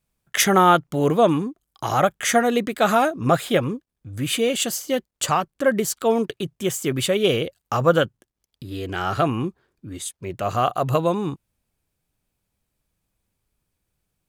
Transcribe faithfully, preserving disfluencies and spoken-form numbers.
क्षणात् पूर्वम् आरक्षणलिपिकः मह्यं विशेषस्य छात्रडिस्कौण्ट् इत्यस्य विषये अवदत् येनाहं विस्मितः अभवम्।